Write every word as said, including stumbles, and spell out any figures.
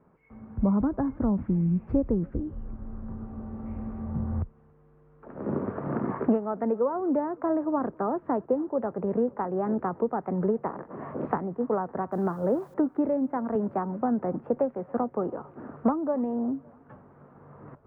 Muhammad Asrofi, C T V. Nggih ngoten niku unda kalih warta saking Kutha Kediri kalian Kabupaten Blitar. Saniki kula aturaken malih dugi rencang-rencang wonten C T V Surabaya. Monggo ning